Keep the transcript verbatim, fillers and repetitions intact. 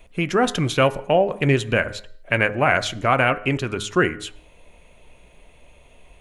He dressed himself all in his best, and at last got out into the streets.